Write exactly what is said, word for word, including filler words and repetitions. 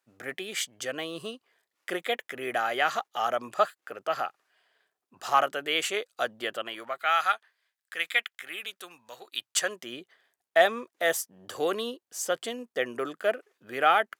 ब्रिटिश्जनैः क्रिकेट्क्रीडायाः आरम्भः कृतः, भारतदेशे अद्यतनयुवकाः क्रिकेट् क्रीडितुं बहु इच्छन्ति, एम् एस् धोनी, सचिन् तेण्डुल्कर्, विराट्